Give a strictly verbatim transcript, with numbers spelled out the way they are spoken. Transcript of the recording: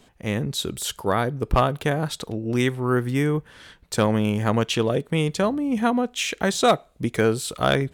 and subscribe the podcast, leave a review, tell me how much you like me, tell me how much I suck, because I